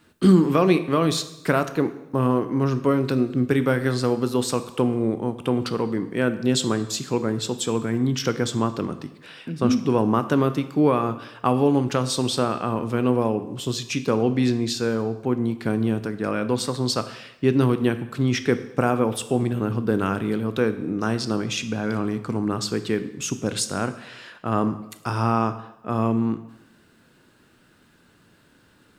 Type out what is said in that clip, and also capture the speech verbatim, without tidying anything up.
Veľmi, veľmi skrátke možno poviem ten, ten príbeh, ja som sa vôbec dostal k tomu, k tomu, čo robím. Ja nie som ani psychológ, ani sociológ, ani nič, tak ja som matematik. Mm-hmm. Som študoval matematiku a, a v voľnom čase som sa venoval, som si čítal o biznise, o podnikaní a tak ďalej. A dostal som sa jedného dňa ku knižke práve od spomínaného Dan Arielyho. To je najznámejší behaviorálny ekonóm na svete, superstar. Um, a um,